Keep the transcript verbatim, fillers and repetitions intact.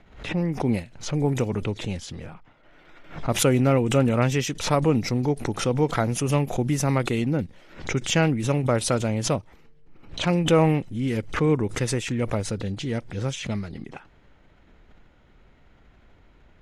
텐궁에 성공적으로 도킹했습니다. 앞서 이날 오전 열한 시 십사 분 중국 북서부 간수성 고비 사막에 있는 조치안 위성 발사장에서 창정 이 에프 로켓에 실려 발사된 지 약 여섯 시간 만입니다.